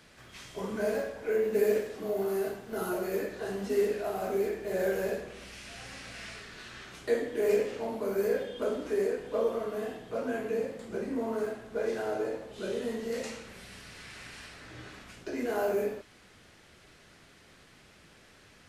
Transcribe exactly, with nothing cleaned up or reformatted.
ഒന്ന് രണ്ട് മൂന്ന് നാല് അഞ്ച് ആറ് ഏഴ് എട്ട് ഒമ്പത് പത്ത് പതിനൊന്ന് പന്ത്രണ്ട് പതിമൂന്ന് പതിനാല് പതിനഞ്ച് പതിനാറ്